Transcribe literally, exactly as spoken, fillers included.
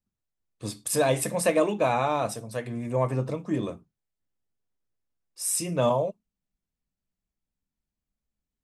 Você- Aí você consegue alugar, você consegue viver uma vida tranquila. Se não,